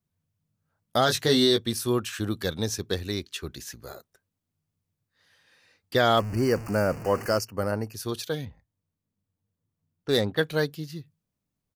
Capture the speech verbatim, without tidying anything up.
आज का ये एपिसोड शुरू करने से पहले एक छोटी सी बात। क्या आप भी अपना पॉडकास्ट बनाने की सोच रहे हैं? तो एंकर ट्राई कीजिए।